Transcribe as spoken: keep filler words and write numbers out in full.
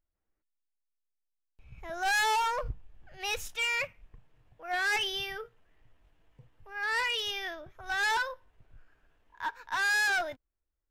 Hello? Mister? Where are you? Where are you? Hello? Uh, oh!